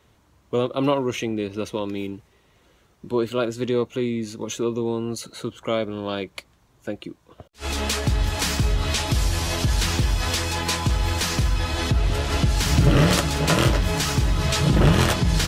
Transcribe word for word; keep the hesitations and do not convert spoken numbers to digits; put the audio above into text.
Well, I'm not rushing this, that's what I mean. But if you like this video, please watch the other ones, subscribe and like. Thank you.